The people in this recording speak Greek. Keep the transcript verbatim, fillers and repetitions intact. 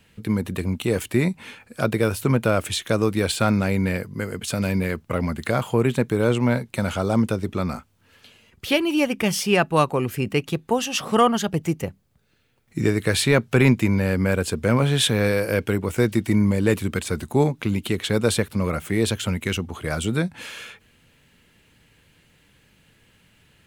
Ότι με την τεχνική αυτή αντικαταστούμε τα φυσικά δόντια σαν να είναι, σαν να είναι πραγματικά, χωρίς να επηρεάζουμε και να χαλάμε τα διπλανά. Ποια είναι η διαδικασία που ακολουθείτε και πόσος χρόνος απαιτείται? Η διαδικασία πριν την μέρα της επέμβασης ε, προϋποθέτει την μελέτη του περιστατικού, κλινική εξέταση, ακτινογραφίες, αξονικές όπου χρειάζονται.